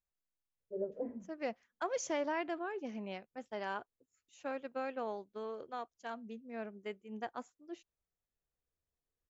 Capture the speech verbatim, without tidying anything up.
Böyle- Tabii ama şeyler de var ya hani mesela şöyle böyle oldu ne yapacağım bilmiyorum dediğinde aslında